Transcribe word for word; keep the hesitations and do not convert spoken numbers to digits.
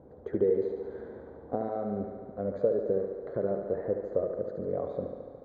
two days. Um, I'm excited to cut out the headstock. That's going to be awesome.